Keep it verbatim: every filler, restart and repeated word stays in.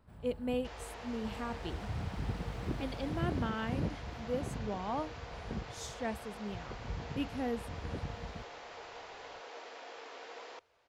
It makes me happy. And in my mind, this wall stresses me out because